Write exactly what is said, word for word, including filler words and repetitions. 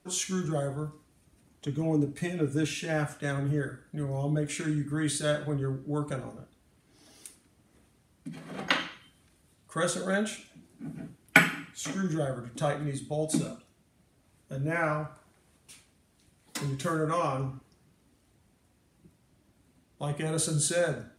screwdriver to go in the pin of this shaft down here. You know, I'll make sure you grease that when you're working on it. Crescent wrench, screwdriver to tighten these bolts up. And now, when you turn it on, like Edison said,